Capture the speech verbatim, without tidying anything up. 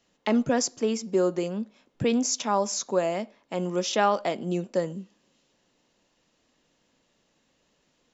Empress Place Building, Prince Charles Square and Rochelle at Newton.